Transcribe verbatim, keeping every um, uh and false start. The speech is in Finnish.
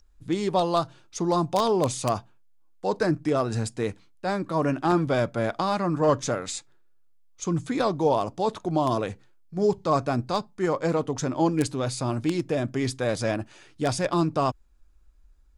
viivalla, sulla on pallossa potentiaalisesti tämän kauden M V P Aaron Rodgers, sun field goal, potkumaali, muuttaa tämän tappioerotuksen onnistuessaan viiteen pisteeseen, ja se antaa